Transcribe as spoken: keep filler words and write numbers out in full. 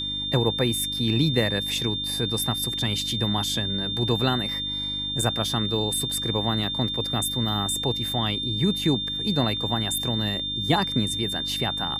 europejski lider wśród dostawców części do maszyn budowlanych. Zapraszam do subskrybowania kont podcastu na Spotify i YouTube i do lajkowania strony Jak nie zwiedzać świata.